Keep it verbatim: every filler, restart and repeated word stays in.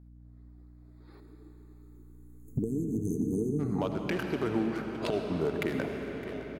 Maar de tichte by hûs holpen wurd kinne.